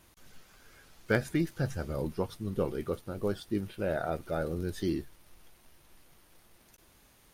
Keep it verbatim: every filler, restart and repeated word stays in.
Beth fydd pethau fel dros Nadolig os nag oes dim lle ar gael yn y tŷ?